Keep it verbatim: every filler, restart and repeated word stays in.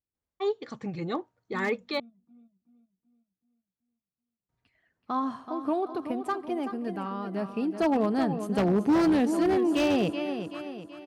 파이 같은 개념? 얇게 아, 어, 그런 것도 괜찮긴 해. 근데 나, 내가 개인적으로는 진짜 오븐을 쓰는 게